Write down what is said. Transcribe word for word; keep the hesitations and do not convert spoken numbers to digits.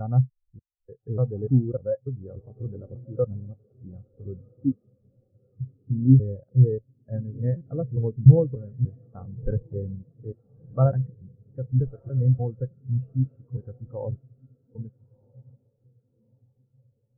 e delle letture, così al fatto della pastura nella mattina, solo di qui. Sì, è, è, è un alla fine molto, molto interessante, perché e vale anche capire perfettamente molte capisci come cose, come